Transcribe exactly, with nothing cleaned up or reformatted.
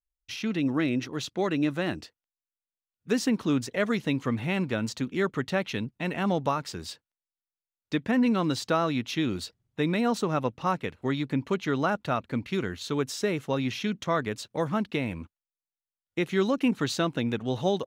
shooting range or sporting event. This includes everything from handguns to ear protection and ammo boxes. Depending on the style you choose, they may also have a pocket where you can put your laptop computer so it's safe while you shoot targets or hunt game. If you're looking for something that will hold